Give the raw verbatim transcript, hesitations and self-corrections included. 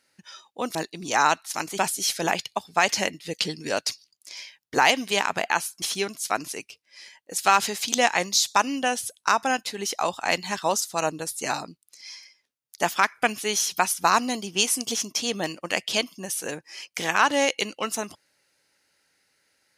und weil im Jahr zwanzig was sich vielleicht auch weiterentwickeln wird. Bleiben wir aber erst in vierundzwanzig. Es war für viele ein spannendes, aber natürlich auch ein herausforderndes Jahr. Da fragt man sich, was waren denn die wesentlichen Themen und Erkenntnisse, gerade in unseren